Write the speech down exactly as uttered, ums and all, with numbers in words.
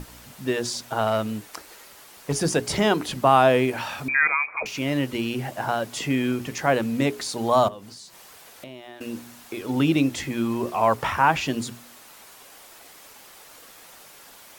this um, it's this attempt by Christianity uh, to to try to mix loves, and it leading to our passions